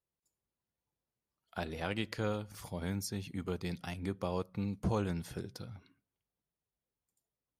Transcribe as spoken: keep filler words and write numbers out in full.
Allergiker freuen sich über den eingebauten Pollenfilter.